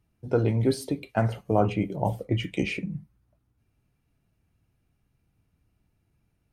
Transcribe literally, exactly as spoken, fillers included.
The linguistic anthropology of education.